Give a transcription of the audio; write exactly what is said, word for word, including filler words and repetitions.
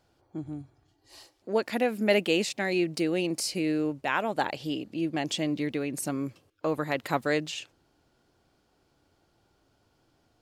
Mm-hmm. What kind of mitigation are you doing to battle that heat? You mentioned you're doing some overhead coverage.